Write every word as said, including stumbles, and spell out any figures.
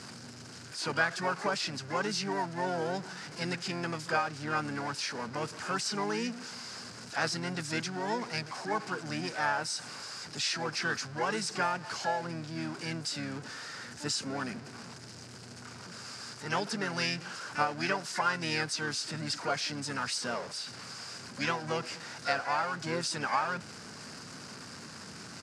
So back to our questions. What is your role in the kingdom of God here on the North Shore, both personally, as an individual, and corporately as the Shore Church? What is God calling you into this morning? And ultimately, uh, we don't find the answers to these questions in ourselves. We don't look at our gifts and our